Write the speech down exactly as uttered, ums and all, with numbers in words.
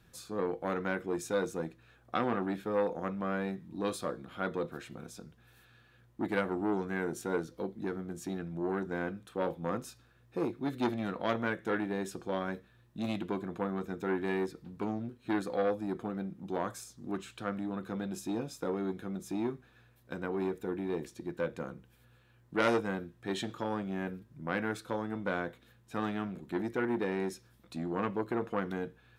So automatically says, like, I want to refill on my losartan, high blood pressure medicine. We could have a rule in there that says, oh, you haven't been seen in more than twelve months. Hey, we've given you an automatic thirty-day supply. You need to book an appointment within thirty days. Boom, here's all the appointment blocks. Which time do you want to come in to see us? That way we can come and see you. And that way you have thirty days to get that done. Rather than patient calling in, my nurse calling them back, telling them, we'll give you thirty days. Do you want to book an appointment?